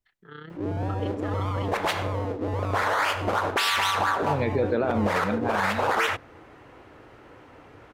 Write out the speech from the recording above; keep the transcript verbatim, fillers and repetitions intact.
À, bảo hiểm xã hội. Ngày xưa tớ làm ở ngân hàng ấy.